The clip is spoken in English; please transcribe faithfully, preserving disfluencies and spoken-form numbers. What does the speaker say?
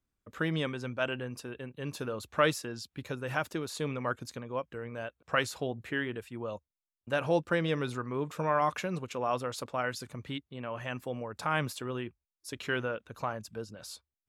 a premium is embedded into in, into those prices because they have to assume the market's going to go up during that price hold period, if you will. That hold premium is removed from our auctions, which allows our suppliers to compete, you know, a handful more times to really secure the, the client's business.